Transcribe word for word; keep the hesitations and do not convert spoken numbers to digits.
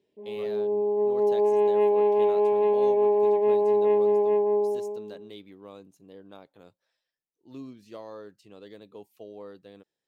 and North Texas therefore cannot turn the ball over because you're playing a team that runs the system that Navy runs, and they're not gonna lose yards. You know, they're gonna go forward. They're gonna